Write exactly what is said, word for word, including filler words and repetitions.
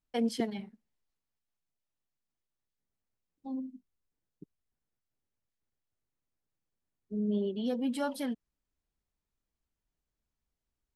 Tension है। हम्म, मेरी अभी जॉब चल